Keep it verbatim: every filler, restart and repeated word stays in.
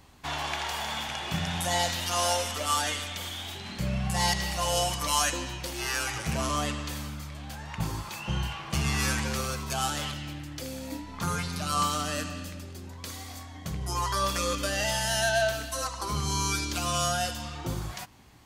That's alright. That's alright. You died. You died. First time. We're gonna bed.